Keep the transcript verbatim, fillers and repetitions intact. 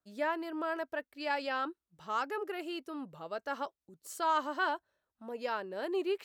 क्रियानिर्माणप्रक्रियायां भागं ग्रहीतुं भवतः उत्साहः मया न निरीक्षितः।